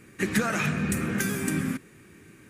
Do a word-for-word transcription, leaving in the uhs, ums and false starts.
It gotta